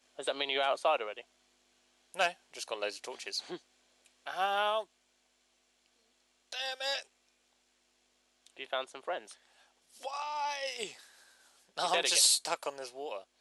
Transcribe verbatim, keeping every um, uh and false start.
Does that mean you're outside already? No, I've just got loads of torches. Ow! Damn it! Have you found some friends? Why? I'm just again. stuck on this water.